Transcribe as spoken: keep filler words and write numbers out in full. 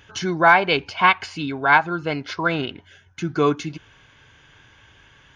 to ride a taxi rather than train to go to the